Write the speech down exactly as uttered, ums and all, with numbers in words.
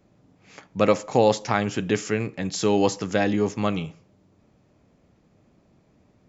But of course times were different, and so was the value of money.